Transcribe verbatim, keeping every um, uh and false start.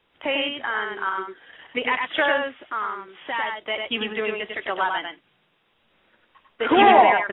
page on um, the extras um, said that he was doing District eleven. That cool. he was there for